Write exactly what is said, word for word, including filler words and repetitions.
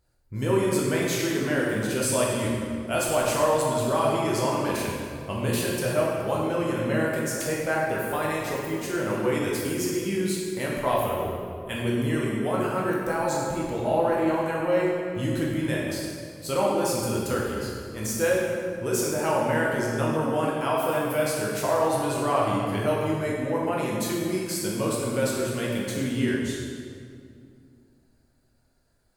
Millions of Main Street Americans just like you. That's why Charles Mizrahi is on a mission. A mission to help one million Americans take back their financial future in a way that's easy to use and profitable. And with nearly one hundred thousand people already on their way, you could be next. So don't listen to the turkeys. Instead, listen to how America's number one alpha investor, Charles Mizrahi, could help you make more money in two weeks than most investors make in two years.